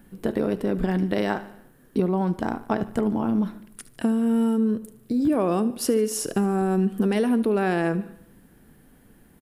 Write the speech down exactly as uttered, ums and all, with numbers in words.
ajattelijoita ja brändejä, joilla on tämä ajattelumaailma? Ähm, joo, siis ähm, no meillähän tulee